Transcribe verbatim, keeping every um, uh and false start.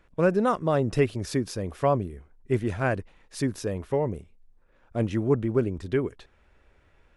Well, I do not mind taking soothsaying from you, if you had soothsaying for me, and you would be willing to do it.